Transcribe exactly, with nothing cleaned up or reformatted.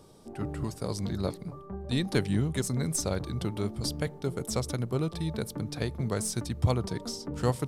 to two thousand eleven. The interview gives an insight into the perspective at sustainability that's been taken by city politics. Profit